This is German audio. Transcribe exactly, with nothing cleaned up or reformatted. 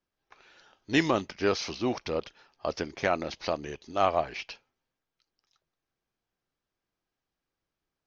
Niemand, der es versucht hat, hat den Kern des Planeten erreicht.